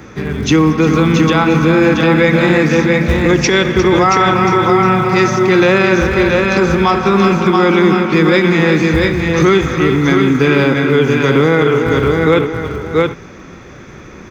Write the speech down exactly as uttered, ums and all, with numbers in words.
Yıldızım candı debeniz, öçe turgan gün teskeler, hizmatın tübölüp debeniz, köz yememde özgörür, öt, öt.